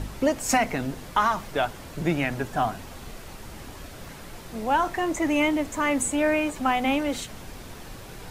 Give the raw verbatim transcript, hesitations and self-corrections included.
split second after the end of time. Welcome to the End of Time series. My name is